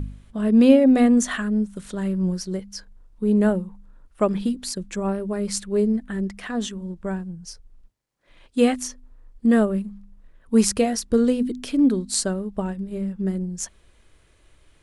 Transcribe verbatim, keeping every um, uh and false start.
By mere men's hands the flame was lit, we know, from heaps of dry waste whin and casual brands. Yet, knowing, we scarce believe it kindled so by mere men's.